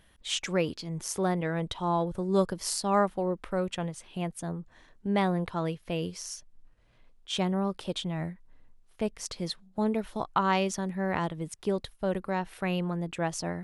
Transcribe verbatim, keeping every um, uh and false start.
straight and slender and tall, with a look of sorrowful reproach on his handsome, melancholy face. General Kitchener fixed his wonderful eyes on her out of his gilt photograph frame on the dresser.